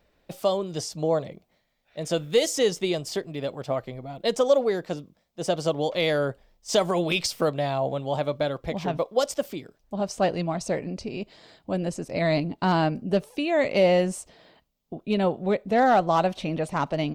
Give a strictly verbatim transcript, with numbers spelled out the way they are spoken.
phone this morning. And so this is the uncertainty that we're talking about. It's a little weird because this episode will air several weeks from now when we'll have a better picture. We'll have, but what's the fear? We'll have slightly more certainty when this is airing. Um, the fear is, you know, we're, there are a lot of changes happening